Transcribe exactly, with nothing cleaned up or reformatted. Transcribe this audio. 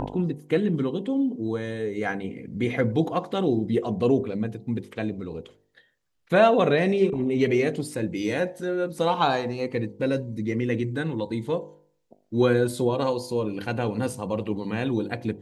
تكون بتتكلم بلغتهم، ويعني بيحبوك اكتر وبيقدروك لما انت تكون بتتكلم بلغتهم. فوراني الايجابيات والسلبيات. بصراحه يعني هي كانت بلد جميله جدا ولطيفه، وصورها والصور اللي خدها وناسها برضو جمال، والاكل